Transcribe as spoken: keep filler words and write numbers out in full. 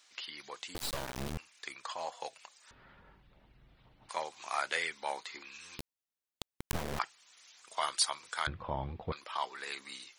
คีย์บทที่สองถึงข้อหกก็มาได้บอกถึงความสำคัญของคนเผ่าเลวี